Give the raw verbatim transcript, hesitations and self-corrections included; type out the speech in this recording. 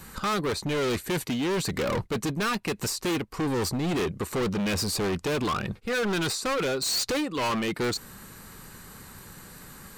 Congress nearly fifty years ago, but did not get the state approvals needed before the necessary deadline. Here in Minnesota, state lawmakers